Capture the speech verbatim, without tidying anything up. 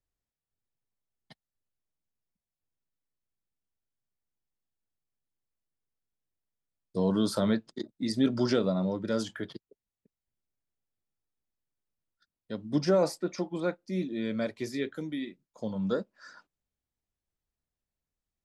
Doğru Samet. İzmir Buca'dan ama o birazcık kötü. Ya Buca aslında çok uzak değil. E, merkezi yakın bir konumda.